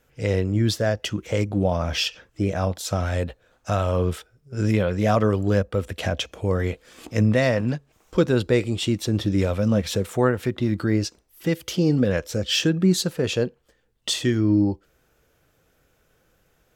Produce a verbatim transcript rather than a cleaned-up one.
and use that to egg wash the outside of the, you know, the outer lip of the khachapuri. And then put those baking sheets into the oven, like I said, four hundred fifty degrees, fifteen minutes. That should be sufficient to